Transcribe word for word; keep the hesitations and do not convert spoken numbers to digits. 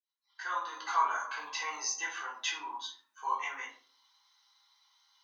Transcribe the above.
Coded color contains different tools for image